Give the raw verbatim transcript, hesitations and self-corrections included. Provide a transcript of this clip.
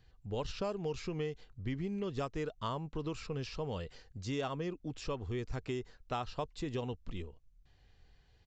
বর্ষার মরশুমে বিভিন্ন জাতের আম প্রদর্শনের সময় যে আমের উৎসব হয়ে থাকে তা সবচেয়ে জনপ্রিয়।